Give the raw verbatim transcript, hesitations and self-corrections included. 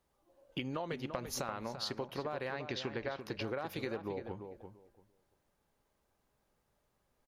Il nome di Panzano si può trovare anche sulle carte geografiche del luogo.